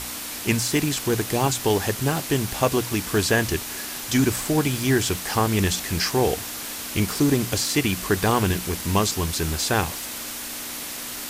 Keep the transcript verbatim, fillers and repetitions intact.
In cities where the gospel had not been publicly presented due to forty years of communist control, including a city predominant with Muslims in the south.